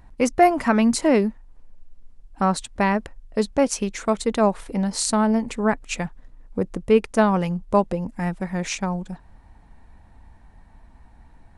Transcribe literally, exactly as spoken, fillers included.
"Is Ben coming too?" asked Bab, as Betty trotted off in a silent rapture, with the big darling bobbing over her shoulder.